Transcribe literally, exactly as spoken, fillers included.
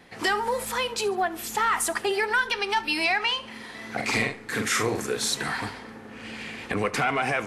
Then we'll find you one fast, okay? You're not giving up, you hear me? I can't control this, darling. And what time I have